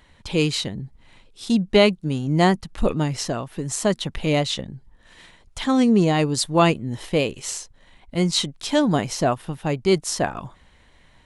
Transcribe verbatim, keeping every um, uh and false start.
He begged me not to put myself in such a passion, telling me I was white in the face, and should kill myself if I did so.